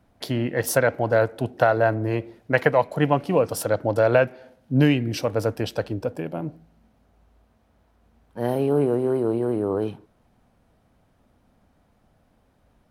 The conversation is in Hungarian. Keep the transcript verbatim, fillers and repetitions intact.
ki egy szerepmodell tudtál lenni. Neked akkoriban ki volt a szerepmodelled női műsorvezetés tekintetében? Jó, jó, jó, jó, jó, jó.